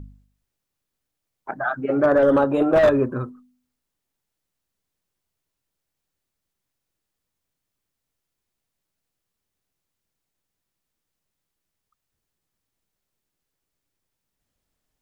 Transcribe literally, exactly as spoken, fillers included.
Ada agenda dalam agenda gitu.